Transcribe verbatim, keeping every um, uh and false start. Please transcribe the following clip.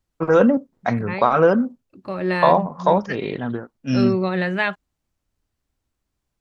lớn ấy, ảnh hưởng Đấy, quá lớn, gọi là khó khó thể làm được. Ừ. ừ, gọi là ra